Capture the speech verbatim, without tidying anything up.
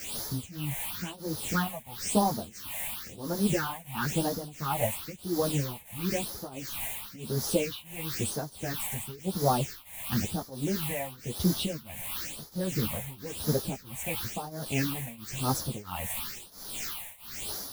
contains highly flammable solvents. The woman who died has been identified as fifty-one-year-old Rita Price. Neighbors say she was the suspect's disabled wife, and the couple lived there with their two children. A caregiver who worked for the couple escaped the fire and remains hospitalized.